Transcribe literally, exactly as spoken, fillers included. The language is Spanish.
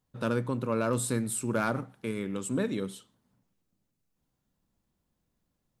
tratar de controlar o censurar eh, los medios.